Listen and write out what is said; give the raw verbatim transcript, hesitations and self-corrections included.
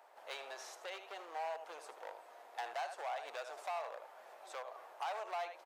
a mistaken moral principle, and that's why he doesn't follow it. So I would like